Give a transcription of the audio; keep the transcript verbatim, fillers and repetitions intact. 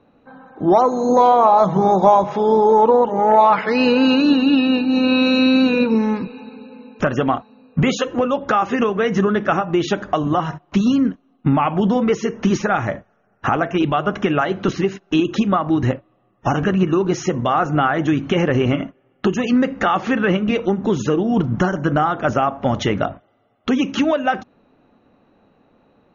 والله غفور रहीम। तर्जमा, बेशक वो लोग काफिर हो गए जिन्होंने कहा बेशक अल्लाह तीन माबूदों में से तीसरा है, हालांकि इबादत के लायक तो सिर्फ एक ही माबूद है। और अगर ये लोग इससे बाज ना आए जो ये कह रहे हैं, तो जो इनमें काफिर रहेंगे उनको जरूर दर्दनाक अजाब पहुंचेगा। तो ये क्यों अल्लाह